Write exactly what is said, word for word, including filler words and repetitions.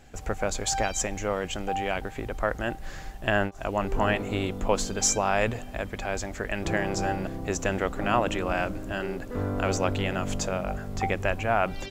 with Professor Scott Saint George in the geography department, and at one point he posted a slide advertising for interns in his dendrochronology lab, and I was lucky enough to, to get that job.